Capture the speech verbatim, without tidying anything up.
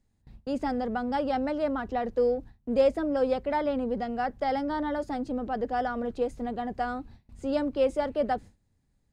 ఈ సందర్భంగా ఎమ్మెల్యే మాట్లాడుతూ దేశంలో ఎక్కడా లేని విధంగా తెలంగాణలో సంక్షేమ పథకాలు అమలు చేస్తున్న ఘనత సీఎం కేసీఆర్కే దక్